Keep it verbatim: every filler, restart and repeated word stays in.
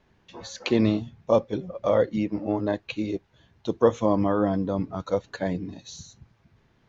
Skinny, popular, or even own a cape to perform a random act of kindness.